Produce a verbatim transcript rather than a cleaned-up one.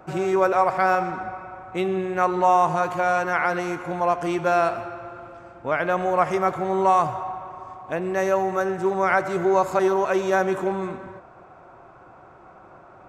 والأرحام إن الله كان عليكم رقيبا. واعلموا رحمكم الله أن يوم الجمعة هو خير أيامكم